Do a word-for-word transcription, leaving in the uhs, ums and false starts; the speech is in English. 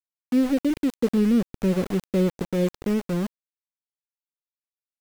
You have interested me much by what you say of the boy's paragraph.